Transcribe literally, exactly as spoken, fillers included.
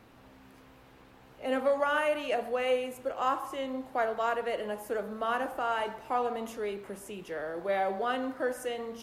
in a variety of ways, but often quite a lot of it in a sort of modified parliamentary procedure where one person